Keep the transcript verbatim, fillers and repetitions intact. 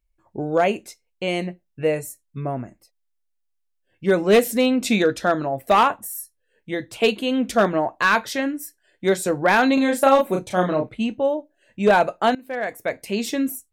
right in this moment. You're listening to your terminal thoughts. You're taking terminal actions. You're surrounding yourself with terminal people. You have unfair expectations.